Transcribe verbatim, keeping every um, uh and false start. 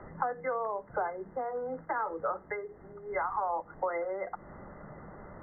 他就转一天下午的飞机，然后回